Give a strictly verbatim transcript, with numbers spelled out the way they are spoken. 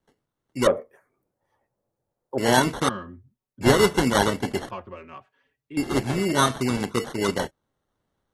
look, long term, the other thing that I don't think is talked about enough, if you want to win the crypto war, that